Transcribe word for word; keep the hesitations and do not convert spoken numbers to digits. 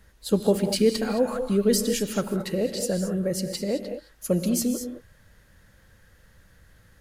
So profitierte auch die juristische Fakultät seiner Universität von diesem